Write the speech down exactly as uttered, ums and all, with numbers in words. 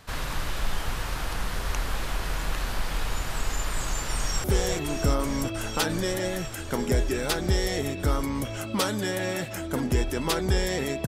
Come, honey, come get the honey, come, money, come get the money.